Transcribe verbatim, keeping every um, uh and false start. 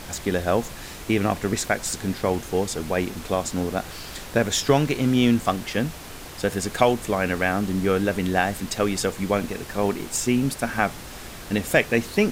cardiovascular health, even after risk factors are controlled for, so weight and class and all of that. They have a stronger immune function. So if there's a cold flying around and you're living life and tell yourself you won't get the cold, it seems to have an effect. They think